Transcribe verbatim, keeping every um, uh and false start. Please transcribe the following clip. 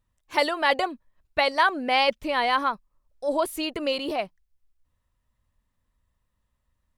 Hello madam, ਪਹਿਲਾਂ ਮੈਂ ਇੱਥੇ ਆਇਆ ਹਾਂ। ਉਹ ਸੀਟ ਮੇਰੀ ਹੈ।